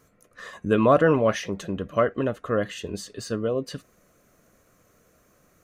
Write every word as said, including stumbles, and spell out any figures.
The modern Washington Department of Corrections is a relatively